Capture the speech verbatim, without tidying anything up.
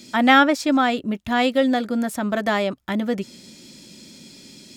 അനാവശ്യമായി മിഠായികൾ നൽകുന്ന സമ്പ്രദായം അനുവദി